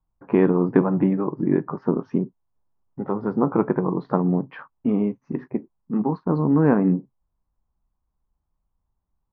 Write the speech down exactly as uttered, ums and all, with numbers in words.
vaqueros, de bandidos y de cosas así. Entonces no creo que te va a gustar mucho. Y si es que buscas uno de aventura,